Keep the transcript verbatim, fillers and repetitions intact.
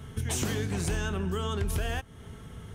Triggers and I'm running fast.